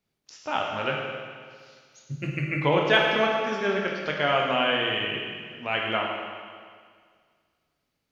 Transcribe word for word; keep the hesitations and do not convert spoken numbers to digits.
Статно, ли? Кого от тях приматите изглежда като така най... най-голям?